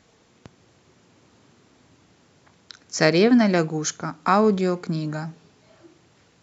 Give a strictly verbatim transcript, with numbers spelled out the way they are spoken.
царевна лягушка аудиокнига